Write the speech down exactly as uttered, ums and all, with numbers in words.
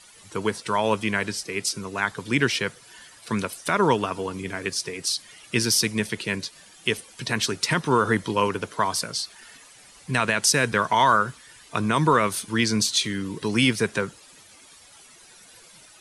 the withdrawal of the United States and the lack of leadership from the federal level in the United States is a significant, if potentially temporary, blow to the process. Now, that said, there are a number of reasons to believe that the